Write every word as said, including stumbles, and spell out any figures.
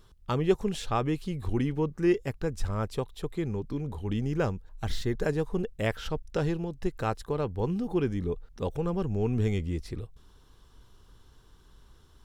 আমি যখন সাবেকি ঘড়ি বদলে একটা ঝাঁ চকচকে নতুন ঘড়ি নিলাম আর সেটা যখন এক সপ্তাহের মধ্যে কাজ করা বন্ধ করে দিল, তখন আমার মন ভেঙে গিয়েছিল।